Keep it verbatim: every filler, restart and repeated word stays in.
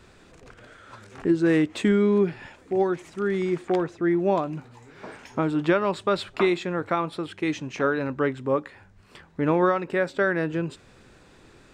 is a two four three four three one. There's a general specification or common specification chart in a Briggs book. We know we're on the cast iron engines.